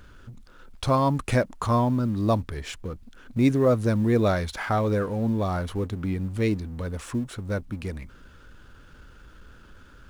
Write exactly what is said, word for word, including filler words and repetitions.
Tom kept calm and lumpish, but neither of them realized how their own lives were to be invaded by the fruits of that beginning.